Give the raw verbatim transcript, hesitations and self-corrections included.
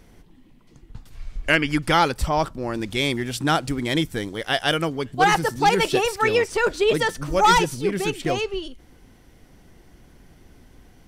I mean, you gotta talk more in the game. You're just not doing anything. Like, I, I don't know. Like, what we'll is have to play the game skills? for you too. Jesus like, Christ, you big skills? baby.